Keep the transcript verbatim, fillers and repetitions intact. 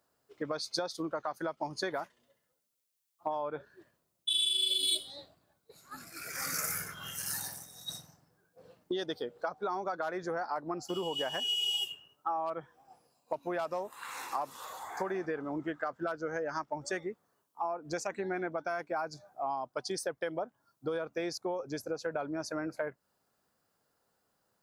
कि बस जस्ट उनका काफिला पहुंचेगा और ये देखिए काफिलाओं का गाड़ी जो है आगमन शुरू हो गया है। और पप्पू यादव अब थोड़ी देर में उनकी काफिला जो है यहाँ पहुँचेगी। और जैसा कि मैंने बताया कि आज पच्चीस सितंबर दो हज़ार तेईस को जिस तरह से डालमिया सीमेंट फैक्ट्री